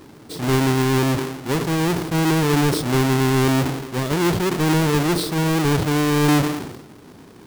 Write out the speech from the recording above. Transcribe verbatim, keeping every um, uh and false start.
مسلمين وتوفنا مسلمين وألحقنا بالصالحين